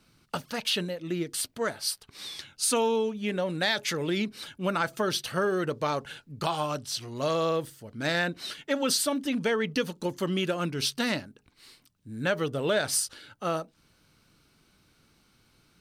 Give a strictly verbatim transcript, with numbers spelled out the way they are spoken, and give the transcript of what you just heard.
affectionately expressed. So, you know, naturally, when I first heard about God's love for man, it was something very difficult for me to understand. Nevertheless, uh,